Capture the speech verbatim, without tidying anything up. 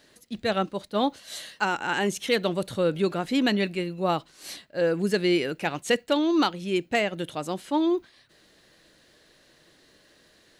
Hyper important à, à inscrire dans votre biographie. Emmanuel Grégoire, euh, vous avez quarante-sept ans, marié, père de trois enfants.